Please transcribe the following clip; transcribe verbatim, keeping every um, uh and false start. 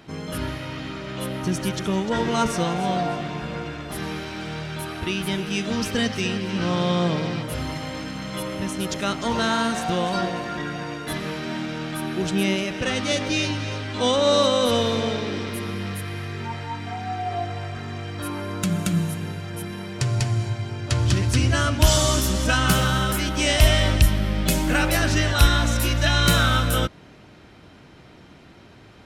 Cestičkovou vlasou prídem ti v ústretí, no. Pesnička o nás dvoch už nie je pre deti, oh. Všetci nám môžu závidieť, pravia, že lásky dávno